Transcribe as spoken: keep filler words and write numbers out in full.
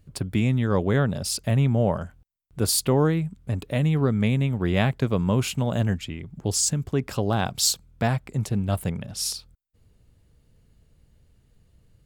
to be in your awareness anymore, the story and any remaining reactive emotional energy will simply collapse back into nothingness.